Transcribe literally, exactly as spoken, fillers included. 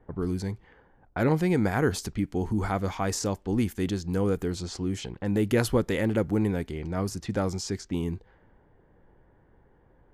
remember losing. I don't think it matters to people who have a high self-belief. They just know that there's a solution. And they guess what? They ended up winning that game. That was the two thousand sixteen